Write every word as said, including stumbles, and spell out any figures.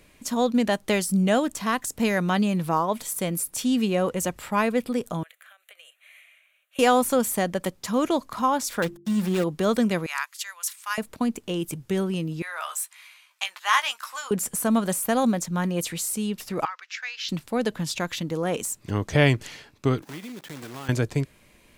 told me that there's no taxpayer money involved since T V O is a privately owned company. He also said that the total cost for T V O building the reactor was five point eight billion euros, and that includes some of the settlement money it's received through arbitration for the construction delays. Okay, but reading between the lines, I think